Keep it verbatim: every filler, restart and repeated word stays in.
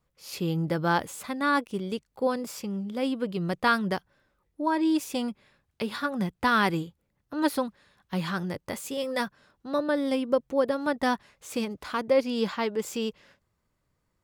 ꯁꯦꯡꯗꯕ ꯁꯅꯥꯒꯤ ꯂꯤꯛ ꯀꯣꯟꯁꯤꯡ ꯂꯩꯕꯒꯤ ꯃꯇꯥꯡꯗ ꯋꯥꯔꯤꯁꯤꯡ ꯑꯩꯍꯥꯛꯅ ꯇꯥꯔꯦ, ꯑꯃꯁꯨꯡ ꯑꯩꯍꯥꯛꯅ ꯇꯁꯦꯡꯅ ꯃꯃꯜ ꯂꯩꯕ ꯄꯣꯠ ꯑꯃꯗ ꯁꯦꯟ ꯊꯥꯗꯔꯤ ꯍꯥꯏꯕꯁꯤ